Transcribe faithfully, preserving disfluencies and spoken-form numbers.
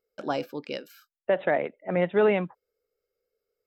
life will give. That's right. I mean, it's really important